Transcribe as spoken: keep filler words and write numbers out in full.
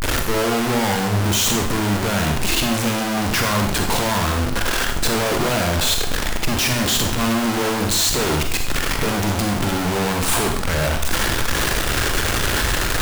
All along the slippery bank he vainly tried to climb, till at last he chanced upon a lowered stake in the deeply worn footpath.